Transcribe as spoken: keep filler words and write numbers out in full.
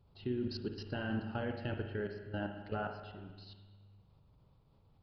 Tubes withstand higher temperatures than glass tubes.